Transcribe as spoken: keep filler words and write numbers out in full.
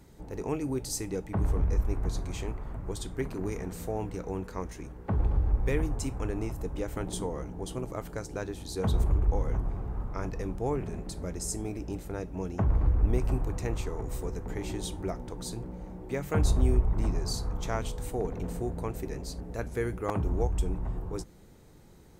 that the only way to save their people from ethnic persecution was to break away and form their own country. Buried deep underneath the Biafran soil was one of Africa's largest reserves of crude oil, and emboldened by the seemingly infinite money making potential for the precious black toxin, Biafran's new leaders charged forward in full confidence that very ground they walked on was